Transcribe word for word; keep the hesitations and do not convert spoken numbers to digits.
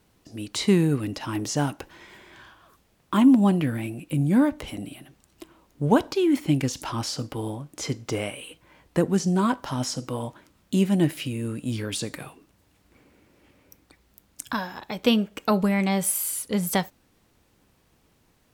Me Too and Time's Up. I'm wondering, in your opinion, what do you think is possible today that was not possible even a few years ago? Uh, I think awareness is definitely